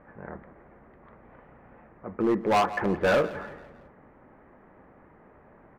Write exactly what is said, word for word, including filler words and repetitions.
Our blue block comes out.